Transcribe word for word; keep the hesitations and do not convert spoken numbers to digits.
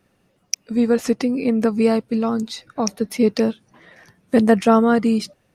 We were sitting in the V I P lounge of the theatre when the drama reached.